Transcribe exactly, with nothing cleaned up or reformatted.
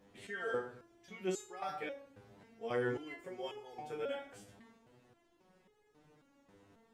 adhere to the sprocket while you're moving from one home to the next.